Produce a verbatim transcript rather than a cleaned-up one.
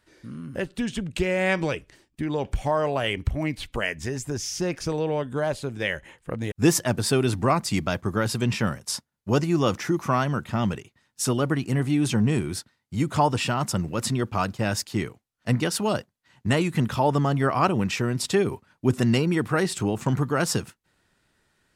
Mm. Let's do some gambling. Do a little parlay and point spreads. Is the six a little aggressive there from the... This episode is brought to you by Progressive Insurance. Whether you love true crime or comedy, celebrity interviews or news, you call the shots on what's in your podcast queue. And guess what? Now you can call them on your auto insurance too with the Name Your Price tool from Progressive.